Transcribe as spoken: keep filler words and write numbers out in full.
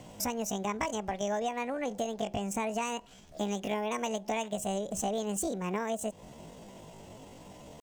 años en campaña, porque gobiernan uno y tienen que pensar ya en el cronograma electoral que se, se viene encima, ¿no? Ese